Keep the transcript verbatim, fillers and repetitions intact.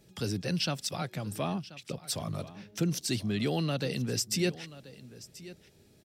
Präsidentschaftswahlkampf war. Ich glaube, zweihundertfünfzig Millionen hat er investiert.